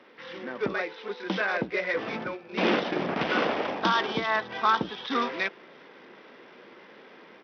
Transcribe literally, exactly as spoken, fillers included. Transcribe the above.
You now, feel like switching sides, go ahead, we don't need you. Body ass prostitute.